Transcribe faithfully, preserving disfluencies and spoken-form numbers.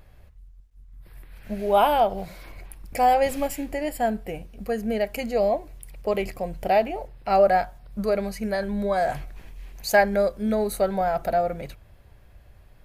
Wow, cada vez más interesante. Pues mira que yo, por el contrario, ahora duermo sin almohada. O sea, no, no uso almohada para dormir.